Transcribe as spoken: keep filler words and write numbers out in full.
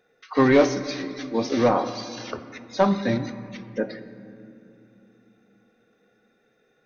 Curiosity was aroused, something that